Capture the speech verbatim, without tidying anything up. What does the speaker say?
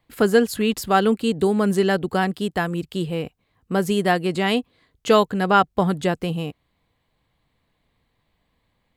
فضل sweets والوں کی دو منزلہ دکان کی تعمیر کی ہے مزید آگے جائیں چوک نواب پہنچ جاتے ہیں۔